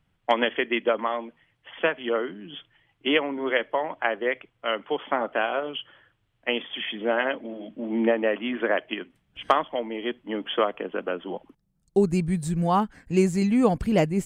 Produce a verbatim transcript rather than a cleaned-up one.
On a fait des demandes sérieuses et on nous répond avec un pourcentage insuffisant ou, ou une analyse rapide. Je pense qu'on mérite mieux que ça à Casabazois. Au début du mois, les élus ont pris la décision